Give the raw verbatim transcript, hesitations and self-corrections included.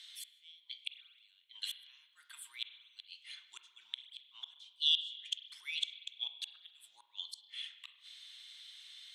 thin area in the fabric of reality which would make it much easier to breach alternative worlds. But